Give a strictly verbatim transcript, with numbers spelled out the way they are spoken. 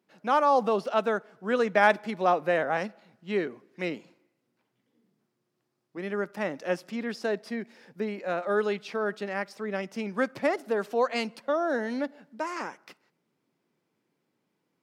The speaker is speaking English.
Not all those other really bad people out there, right? You, me. We need to repent. As Peter said to the uh, early church in Acts three nineteen, repent therefore and turn back.